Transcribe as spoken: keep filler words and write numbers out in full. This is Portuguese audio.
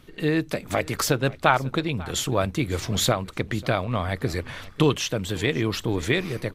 tem, vai ter que se adaptar um bocadinho da sua antiga função de capitão, não é? Quer dizer, todos estamos a ver, eu estou a ver, e até